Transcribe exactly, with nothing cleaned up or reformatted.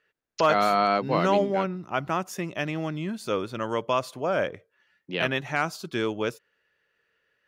But uh, well, no I mean, one, I'm not seeing anyone use those in a robust way. Yeah. And it has to do with